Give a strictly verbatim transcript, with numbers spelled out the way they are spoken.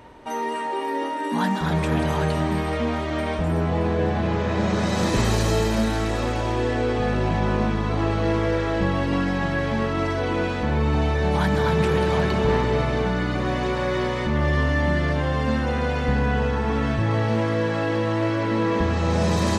one hundred audio. one hundred audio.